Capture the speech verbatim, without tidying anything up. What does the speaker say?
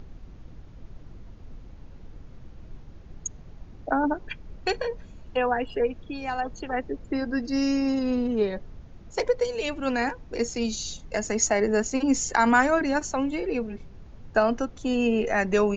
Aham. Eu achei que ela tivesse sido de sempre tem livro, né, esses essas séries, assim, a maioria são de livros. Tanto que, eh, The